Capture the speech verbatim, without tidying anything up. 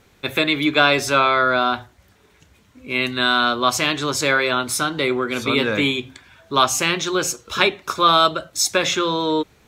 If any of you guys are uh, in uh, Los Angeles area on Sunday, we're going to be at the Los Angeles Pipe Club special